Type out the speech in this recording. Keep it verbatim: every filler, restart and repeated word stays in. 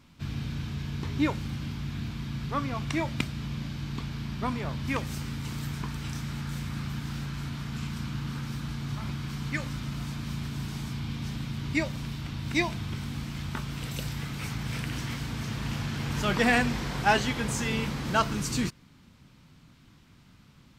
heel. Romeo, heel. Romeo, heel. Heel. Heel. Heel. So again, as you can see, nothing's too